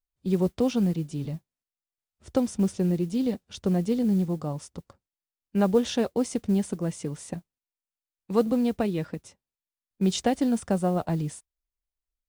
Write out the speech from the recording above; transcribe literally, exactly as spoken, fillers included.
Его тоже нарядили. В том смысле нарядили, что надели на него галстук. На большее Осип не согласился. «Вот бы мне поехать», – мечтательно сказала Алис.